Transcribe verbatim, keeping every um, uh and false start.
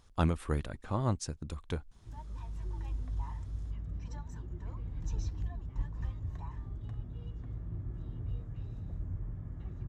I'm afraid I can't, said the doctor.